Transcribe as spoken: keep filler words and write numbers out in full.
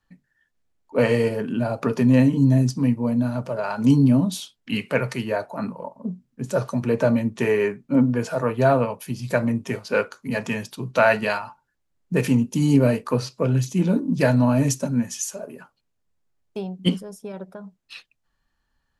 Eh, la proteína es muy buena para niños, y, pero que ya cuando estás completamente desarrollado físicamente, o sea, ya tienes tu talla definitiva y cosas por el estilo, ya no es tan necesaria. Sí, Y, eso es cierto.